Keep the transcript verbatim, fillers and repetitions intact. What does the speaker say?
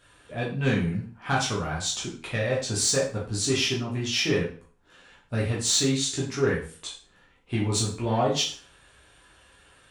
At noon, Hatteras took care to set the position of his ship. They had ceased to drift. He was obliged